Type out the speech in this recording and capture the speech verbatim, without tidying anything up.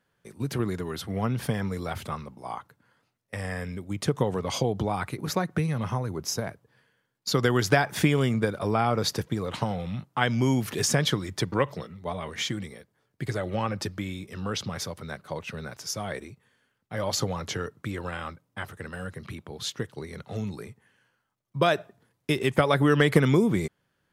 Literally, there was one family left on the block, and we took over the whole block. It was like being on a Hollywood set. So there was that feeling that allowed us to feel at home. I moved essentially to Brooklyn while I was shooting it because I wanted to be immerse myself in that culture and that society. I also wanted to be around African-American people strictly and only. But it, it felt like we were making a movie.